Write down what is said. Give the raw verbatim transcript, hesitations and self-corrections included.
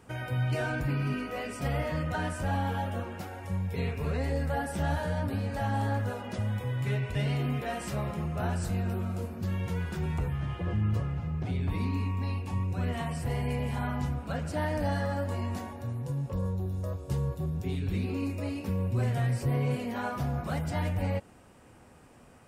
Que olvides el pasado, que vuelvas a mi lado, que tengas compasión. Believe me when I say how much I love you. Believe me when I say how much I care.